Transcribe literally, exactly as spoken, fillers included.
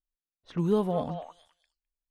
Sludrevogn